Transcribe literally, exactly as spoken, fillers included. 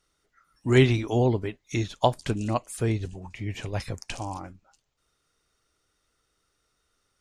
Reading all of it is often not feasible due to lack of time.